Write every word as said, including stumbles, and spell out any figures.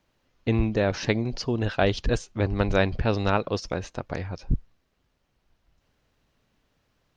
In der Schengenzone reicht es, wenn man seinen Personalausweis dabei hat.